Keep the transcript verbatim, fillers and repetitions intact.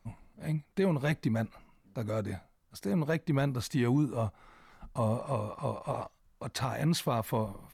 Ikke? Det er jo en rigtig mand, der gør det. Altså, det er en rigtig mand, der stiger ud og, og, og, og, og, og tager ansvar for,